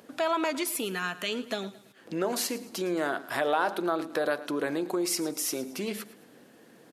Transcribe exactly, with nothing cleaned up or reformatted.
pela medicina até então. Não se tinha relato na literatura nem conhecimento científico